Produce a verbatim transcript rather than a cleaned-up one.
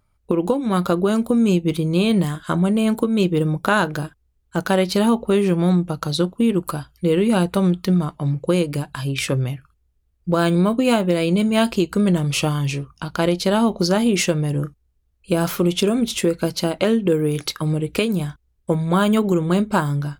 Kuruga omu mwaka gw'enkumi ibiri n'ena hamwe n'enkumi ibiri mukaaga hakarekeraho kwejuma omu mpaka z'okwiruka reero yata omutima omu kwega ah'ishomero. Bwanyuma obu yabaire aine emyaka ikumi na mushanju akarekeraho kuza ah'ishomero, yafurukira omu kicweka kya Eldoret omuri Kenya omu mwanya ogurimu empanga